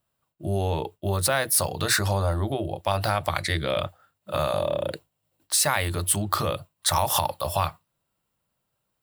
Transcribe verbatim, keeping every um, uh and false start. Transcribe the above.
我我在走的时候呢，如果我帮他把这个呃下一个租客找好的话，